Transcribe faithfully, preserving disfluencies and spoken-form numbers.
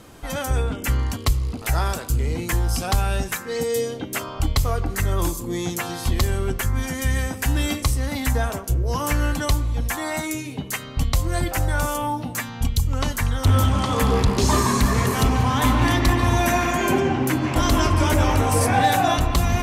Yeah. I got a king size bed, but no queen to share it with me. Saying that I wanna know your name right now, right now. When I find that girl, I'm not gonna understand that.